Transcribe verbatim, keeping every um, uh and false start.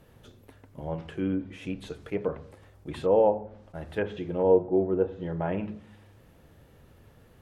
on two sheets of paper. We saw, I trust you can all go over this in your mind,